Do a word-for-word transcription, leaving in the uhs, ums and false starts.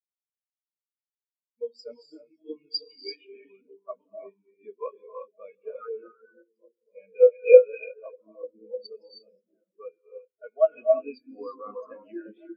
Most sensitive people in this situation would probably give up uh, by death. And uh, yeah, that helped me most sensitive. But uh, I wanted to do this for around ten years.